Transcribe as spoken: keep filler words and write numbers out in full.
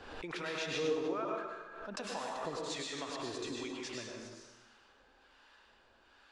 inclination to overwork, and to fight constitute the muscular's two weakest links.